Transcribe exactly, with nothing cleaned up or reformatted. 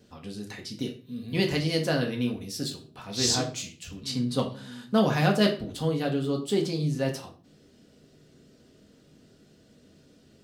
好，就是台积电，嗯，因为台积电占了零点五零四十五趴，所以它举足轻重。那我还要再补充一下，就是说最近一直在炒